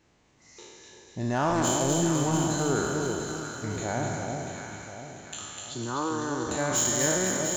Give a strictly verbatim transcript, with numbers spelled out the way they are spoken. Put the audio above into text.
And now there's only one curve. Okay? So now they're all attached together.